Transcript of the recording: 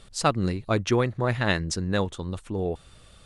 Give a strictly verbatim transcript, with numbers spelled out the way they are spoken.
Suddenly, I joined my hands and knelt on the floor.